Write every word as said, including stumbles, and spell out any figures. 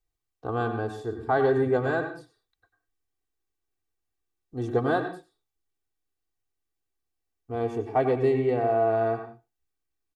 تمام ماشي. الحاجة دي جماد؟ مش جماد. ماشي. الحاجة دي آه،